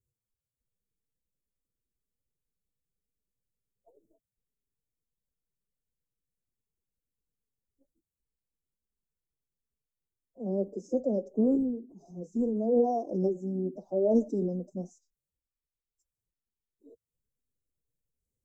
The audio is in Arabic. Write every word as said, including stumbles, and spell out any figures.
آه، قصته هتكون في المرة الذي تحولت إلى مكنسة.